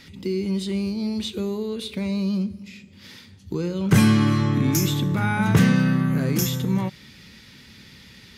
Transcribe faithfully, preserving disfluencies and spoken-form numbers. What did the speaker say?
Didn't seem so strange. Well, you used to buy, I used to moan.